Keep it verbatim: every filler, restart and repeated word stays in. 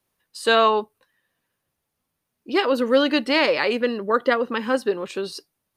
So, yeah, it was a really good day. I even worked out with my husband, which was